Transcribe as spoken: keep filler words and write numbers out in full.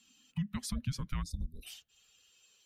Toute personne qui s'intéresse à la bourse.